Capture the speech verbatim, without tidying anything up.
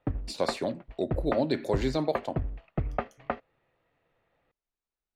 L'administration au courant des projets importants.